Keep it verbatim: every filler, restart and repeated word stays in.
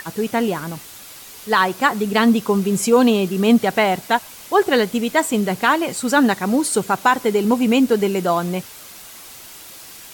italiano. Laica, di grandi convinzioni e di mente aperta, oltre all'attività sindacale, Susanna Camusso fa parte del movimento delle donne